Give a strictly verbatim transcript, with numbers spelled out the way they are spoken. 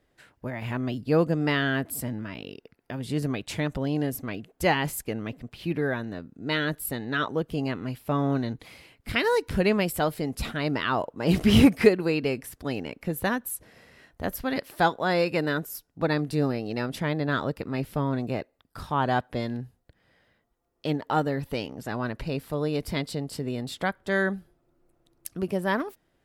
where I have my yoga mats and my, I was using my trampoline as my desk and my computer on the mats and not looking at my phone, and kind of like putting myself in time out might be a good way to explain it. Cause that's, that's what it felt like. And that's what I'm doing. You know, I'm trying to not look at my phone and get caught up in, in other things. I want to pay fully attention to the instructor because I don't